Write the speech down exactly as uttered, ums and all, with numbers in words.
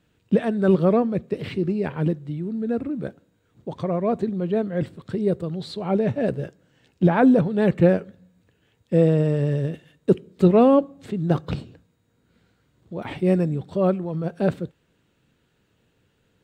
لأن الغرامة التأخيرية على الديون من الربا، وقرارات المجامع الفقهية تنص على هذا. لعل هناك اه اضطراب في النقل، وأحيانا يقال وما آفة